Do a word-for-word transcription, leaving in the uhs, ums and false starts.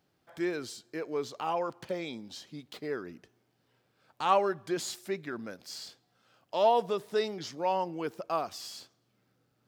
is, it was our pains he carried, our disfigurements, all the things wrong with us.